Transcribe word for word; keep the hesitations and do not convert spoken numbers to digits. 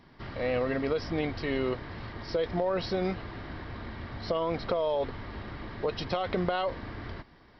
and we're going to be listening to Scythe Morrison. Song's called What You Talking About.